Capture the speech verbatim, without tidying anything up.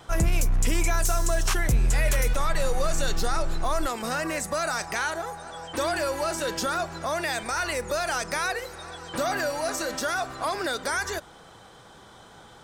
He, he got so much tree. Hey, they thought it was a drought on them honeys, but I got them. Thought it was a drought on that Molly, but I got it. Thought it was a drought on the ganja.